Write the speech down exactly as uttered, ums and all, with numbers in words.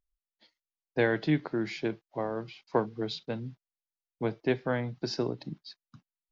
There are two cruise ship wharves for Brisbane with differing facilities.